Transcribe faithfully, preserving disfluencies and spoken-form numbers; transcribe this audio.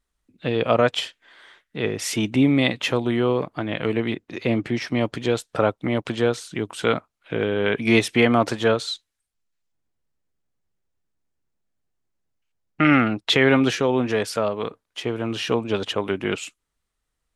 e, araç e, C D mi çalıyor? Hani öyle bir M P üç mü yapacağız, track mı yapacağız yoksa e, U S B'ye mi atacağız? Hmm, çevrim dışı olunca hesabı, çevrim dışı olunca da çalıyor diyorsun.